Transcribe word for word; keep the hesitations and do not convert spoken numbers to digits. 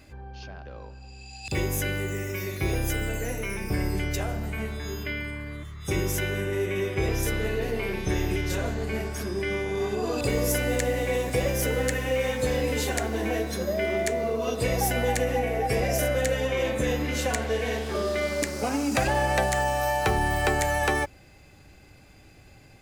Shadow.